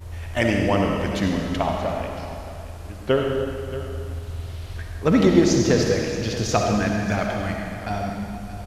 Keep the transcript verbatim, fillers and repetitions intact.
Any one of the two top sides. They're, they're... Let me give you a statistic just to supplement that point. Um,